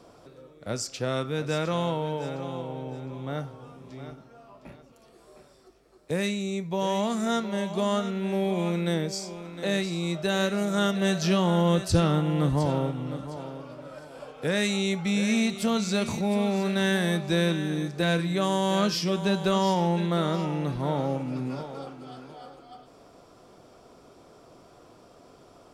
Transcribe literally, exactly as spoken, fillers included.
از کعبه درآمد ای با همگان مونس، ای در همه جا تنها، ای بی تو ز خون دل دریا شده دامن ها.